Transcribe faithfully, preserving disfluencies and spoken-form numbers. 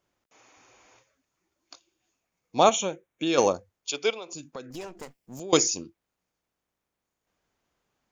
Маша пела четырнадцать подделка восемь.